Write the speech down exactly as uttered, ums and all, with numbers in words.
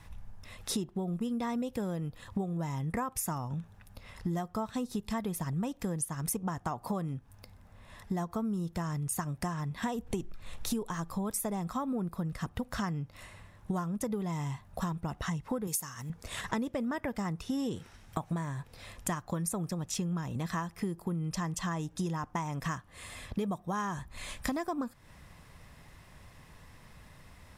ขีดวงวิ่งได้ไม่เกินวงแหวนรอบสองแล้วก็ให้คิดค่าโดยสารไม่เกินสามสิบบาทต่อคนแล้วก็มีการสั่งการให้ติด คิว อาร์ Code แสดงข้อมูลคนขับทุกคันหวังจะดูแลความปลอดภัยผู้โดยสารอันนี้เป็นมาตรการที่ออกมาจากขนส่งจังหวัดเชียงใหม่นะคะคือคุณชาญชัยกีฬาแปลงค่ะได้บอกว่าคณะกรรม